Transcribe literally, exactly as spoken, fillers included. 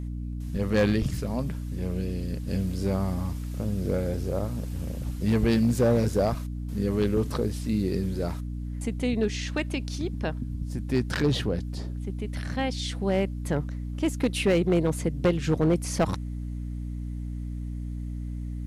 Il y avait Alexandre, il y avait Emza, Emza Lazare, il y avait Emza Lazare, il y avait l'autre ici, Emza. C'était une chouette équipe. C'était très chouette. C'était très chouette. Qu'est-ce que tu as aimé dans cette belle journée de sortie ?